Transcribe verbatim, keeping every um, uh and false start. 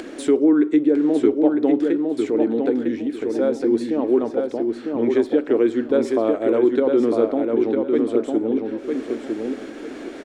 Ce rôle également de porte d'entrée sur les montagnes du Gifre, ça c'est aussi un rôle important. Donc j'espère que le résultat sera à la hauteur de nos attentes, mais j'en doute pas une seule seconde.